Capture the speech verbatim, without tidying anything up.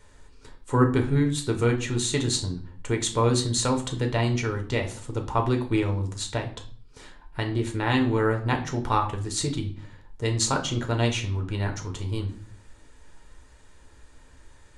For it behooves the virtuous citizen to expose himself to the danger of death for the public weal of the state. And if man were a natural part of the city, then such inclination would be natural to him.